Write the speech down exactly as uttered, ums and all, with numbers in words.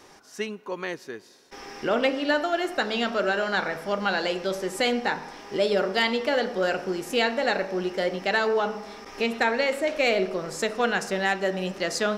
cinco meses. Los legisladores también aprobaron una reforma a la Ley doscientos sesenta, Ley Orgánica del Poder Judicial de la República de Nicaragua, que establece que el Consejo Nacional de Administración